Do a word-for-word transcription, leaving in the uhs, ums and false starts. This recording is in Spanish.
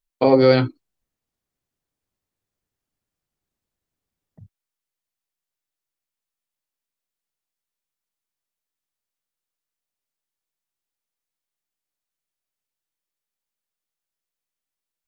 Oh, qué bueno.